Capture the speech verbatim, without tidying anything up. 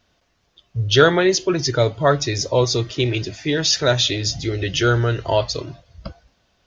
Germany's political parties also came into fierce clashes during the German Autumn.